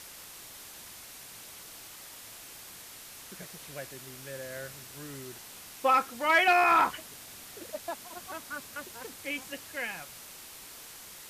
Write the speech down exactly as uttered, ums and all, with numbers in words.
Forgot to swipe at me midair. Rude. Fuck right off! Piece of crap.